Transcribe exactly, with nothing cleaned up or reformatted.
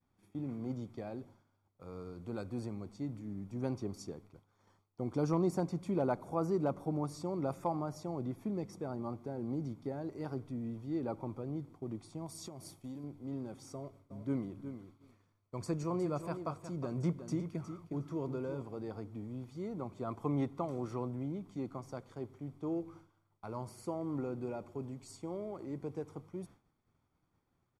film médical euh, de la deuxième moitié du vingtième siècle. Donc la journée s'intitule « À la croisée de la promotion, de la formation et du film expérimental médical », Éric Duvivier et la compagnie de production Science Film mille neuf cents à deux mille. Donc cette journée va faire partie d'un diptyque autour de l'œuvre d'Éric Duvivier. Donc il y a un premier temps aujourd'hui qui est consacré plutôt à l'ensemble de la production et peut-être plus